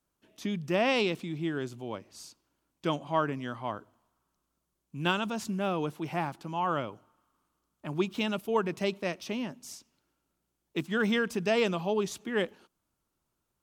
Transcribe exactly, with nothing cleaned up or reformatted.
Today, if you hear his voice, don't harden your heart. None of us know if we have tomorrow, and we can't afford to take that chance. If you're here today and the Holy Spirit